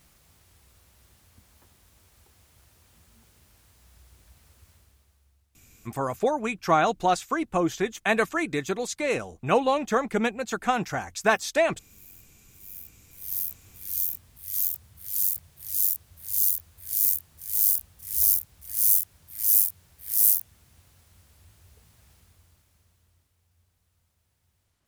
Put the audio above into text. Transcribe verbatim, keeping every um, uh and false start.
For a four-week trial plus free postage and a free digital scale. No long-term commitments or contracts. That's Stamps.